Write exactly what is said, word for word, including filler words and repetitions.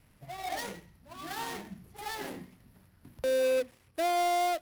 eight, nine, ten.